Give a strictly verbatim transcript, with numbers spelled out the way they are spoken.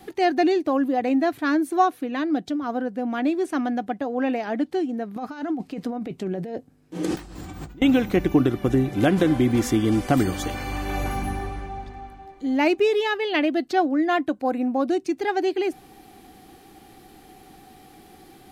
தேர்தலில் தோல்வியடைந்த பிரான்சுவா ஃபிலான் மற்றும் அவரது மனைவி சம்பந்தப்பட்ட ஊழலை அடுத்து இந்த விவகாரம் முக்கியத்துவம் பெற்றுள்ளது. நீங்கள் கேட்டுக்கொண்டிருப்பது லண்டன் பிபிசியின் தமிழோசை. லைபீரியாவில் நடைபெற்ற உள்நாட்டு போரின் போது சித்திரவதைகளை